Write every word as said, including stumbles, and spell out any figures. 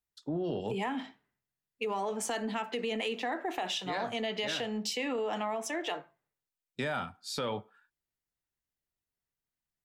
school. Yeah. You all of a sudden have to be an H R professional yeah, in addition yeah. to an oral surgeon. Yeah. So